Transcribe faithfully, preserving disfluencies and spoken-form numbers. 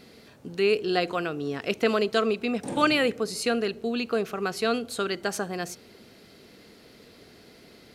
de la economía. Este monitor MIPYMES pone a disposición del público información sobre tasas de nacimiento.